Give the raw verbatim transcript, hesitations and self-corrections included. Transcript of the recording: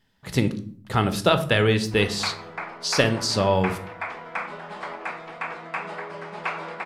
marketing kind of stuff, there is this sense of